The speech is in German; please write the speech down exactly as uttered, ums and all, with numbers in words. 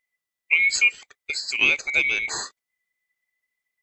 Unzucht ist so alt wie der Mensch.